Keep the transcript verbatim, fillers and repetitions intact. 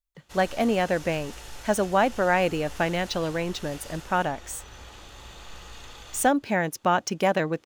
like any other bank, has a wide variety of financial arrangements and products. Some parents bought together with